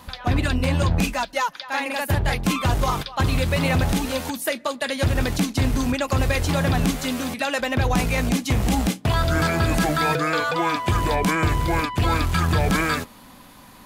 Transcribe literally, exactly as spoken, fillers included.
Why we don't nail big up ya? Kind of got that tiga dwa. Party the penny I'm a two yen who say pout that you're gonna choose in do me no gonna bet you don't have my losing do. You don't let me wine game you jim boo.